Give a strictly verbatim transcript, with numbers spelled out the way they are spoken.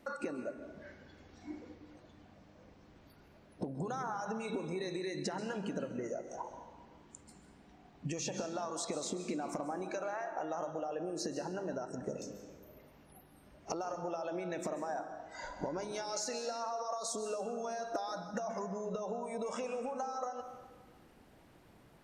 के अंदर। तो गुनाह आदमी को धीरे धीरे जहन्नम की तरफ ले जाता है। जो शख्स अल्लाह और उसके रसूल की नाफरमानी कर रहा है, अल्लाह रब्बुल आलमीन उसे जहन्नम में दाखिल करेंगे। अल्लाह रब्बुल आलमीन ने फरमाया, वमन यासिल्लाह व रसूलहु व यतअद्दा हुदूदहु युदखिलहु नारन